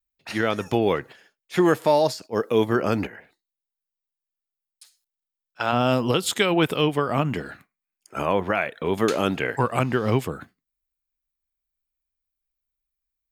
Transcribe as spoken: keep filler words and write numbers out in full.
You're on the board. True or false, or over under? Uh, let's go with over under. All right, over under. Or under over.